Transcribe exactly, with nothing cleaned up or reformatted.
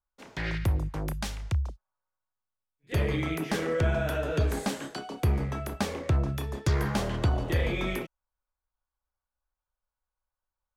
Dangerous.